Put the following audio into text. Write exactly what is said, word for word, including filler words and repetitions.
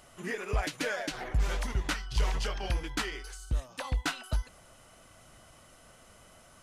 Hit it like that. Now to the beat, jump, jump on the dicks.